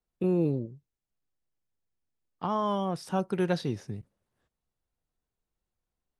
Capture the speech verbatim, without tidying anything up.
おー。ああ、サークルらしいですね。